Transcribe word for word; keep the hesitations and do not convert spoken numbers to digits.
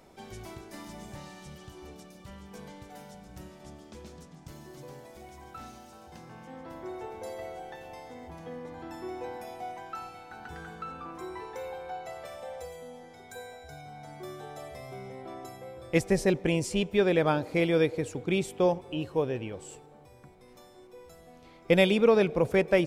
Este es el principio del Evangelio de Jesucristo, Hijo de Dios. En el libro del profeta